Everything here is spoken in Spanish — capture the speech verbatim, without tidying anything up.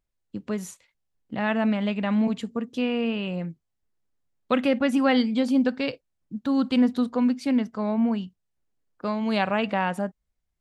Y pues la verdad me alegra mucho porque, porque pues igual yo siento que tú tienes tus convicciones como muy, como muy arraigadas